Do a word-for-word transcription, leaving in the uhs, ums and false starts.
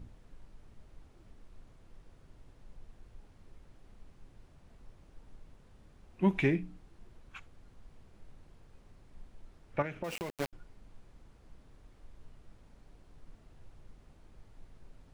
Ok. T'arrives pas à choisir.